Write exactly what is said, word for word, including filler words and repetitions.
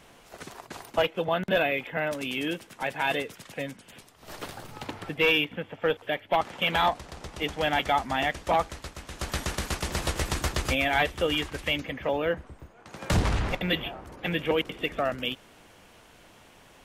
Like the one that I currently use, I've had it since the day since the first Xbox came out, is when I got my Xbox. And I still use the same controller. And the, and the joysticks are amazing.